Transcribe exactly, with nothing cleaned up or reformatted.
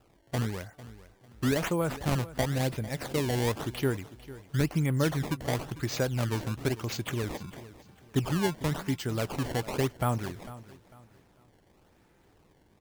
anywhere. The S O S Tunnel adds an extra layer of security, making emergency calls to preset numbers in critical situations. The GeoFence feature lets you set safe boundaries,